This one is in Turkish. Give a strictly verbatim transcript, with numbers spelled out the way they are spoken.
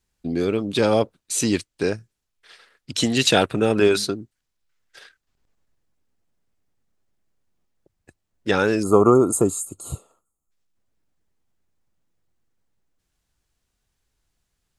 Bilmiyorum. Cevap Siirt'ti. İkinci çarpını alıyorsun. Yani zoru seçtik.